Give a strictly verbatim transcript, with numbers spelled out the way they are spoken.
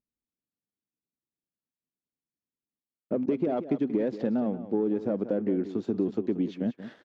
अब देखिए आपके जो गेस्ट है ना वो जैसे आप बताए डेढ़ सौ से दो सौ के बीच में,